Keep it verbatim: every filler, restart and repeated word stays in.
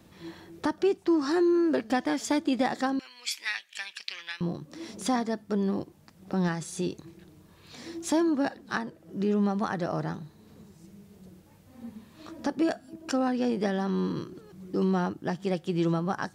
Tapi Tuhan berkata, saya tidak akan memusnahkan keturunanmu. Saya ada penuh pengasih. Saya membuat di rumahmu ada orang, tapi keluarga di dalam rumah, laki-laki di rumahmu